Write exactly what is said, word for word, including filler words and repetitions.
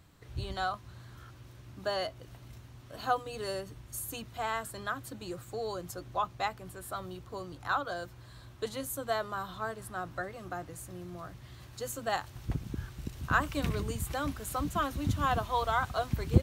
you know, but help me to see past and not to be a fool and to walk back into something you pulled me out of, but just so that my heart is not burdened by this anymore, just so that I can release them. Because sometimes we try to hold our unforgiveness